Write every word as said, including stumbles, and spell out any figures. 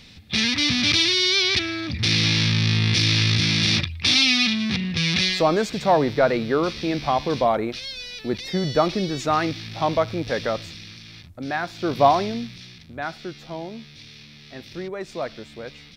So on this guitar, we've got a European poplar body with two Duncan design humbucking pickups, a master volume, master tone, and three-way selector switch.